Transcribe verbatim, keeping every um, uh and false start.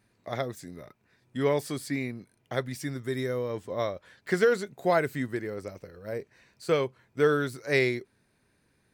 I have seen that. You also seen, have you seen the video of, uh, cause there's quite a few videos out there, right? So there's a